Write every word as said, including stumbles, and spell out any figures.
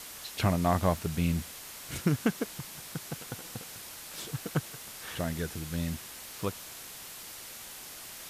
Just trying to knock off the bean. Try and get to the bean. Flick.